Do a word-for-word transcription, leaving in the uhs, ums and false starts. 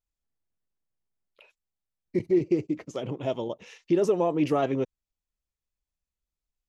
Because I don't have a lot. He doesn't want me driving with